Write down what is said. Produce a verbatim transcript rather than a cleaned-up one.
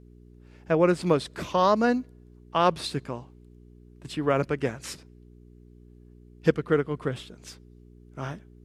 And what is the most common obstacle that you run up against? Hypocritical Christians, right?